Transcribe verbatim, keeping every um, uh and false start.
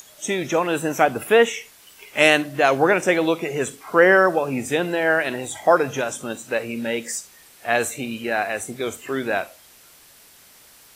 to Jonah's inside the fish. And uh, we're going to take a look at his prayer while he's in there and his heart adjustments that he makes as he uh, as he goes through that.